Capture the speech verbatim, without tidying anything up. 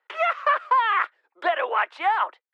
Better watch out!